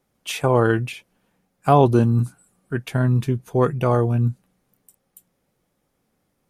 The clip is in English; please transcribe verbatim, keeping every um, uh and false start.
charge, "Alden" returned to Port Darwin.